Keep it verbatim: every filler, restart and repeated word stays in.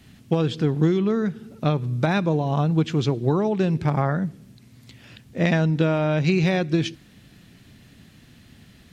was the ruler of Babylon, which was a world empire. And uh, he had this